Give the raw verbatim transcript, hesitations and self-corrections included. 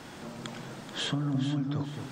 Sono molto